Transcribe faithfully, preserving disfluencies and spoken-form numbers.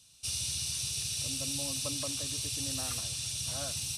Tandaan mo, magbantay dito si ninanay. Ha?